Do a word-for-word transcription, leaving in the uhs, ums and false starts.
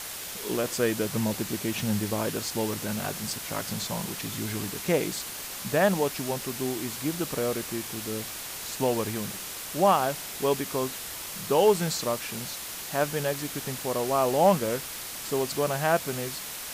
let's say that the multiplication and divide are slower than add and subtract and so on, which is usually the case, then what you want to do is give the priority to the slower unit. Why? Well, because those instructions have been executing for a while longer, so what's going to happen is